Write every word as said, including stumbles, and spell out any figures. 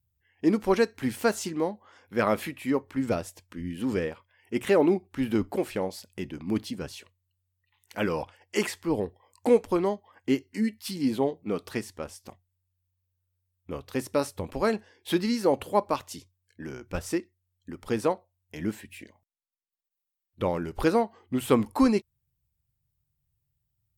et nous projette plus facilement vers un futur plus vaste, plus ouvert, et crée en nous plus de confiance et de motivation. Alors, explorons, comprenons et utilisons notre espace-temps. Notre espace temporel se divise en trois parties, le passé, le présent et le futur. Dans le présent, nous sommes connectés